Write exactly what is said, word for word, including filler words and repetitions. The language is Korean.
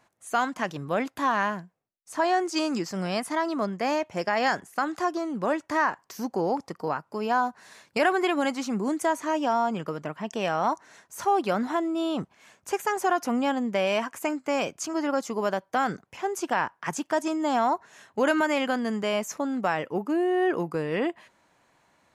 썸 타긴 뭘 타. 서현진, 유승우의 사랑이 뭔데, 배가연, 썸 타긴 뭘 타 두 곡 듣고 왔고요. 여러분들이 보내주신 문자 사연 읽어보도록 할게요. 서연화님, 책상 서랍 정리하는데 학생 때 친구들과 주고받았던 편지가 아직까지 있네요. 오랜만에 읽었는데 손발 오글오글.